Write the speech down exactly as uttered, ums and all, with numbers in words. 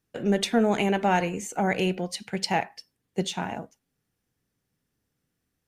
maternal antibodies are able to protect the child.